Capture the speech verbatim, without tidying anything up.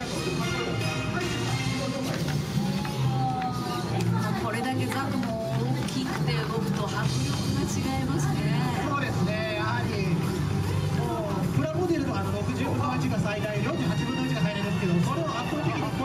これだけザクも大きくて動くと迫力が違いますね。そうですね、やはりもうプラモデルのあのろくじゅうぶんのいちが最大、よんじゅうはちぶんのいちが最大ですけど、それを圧倒的に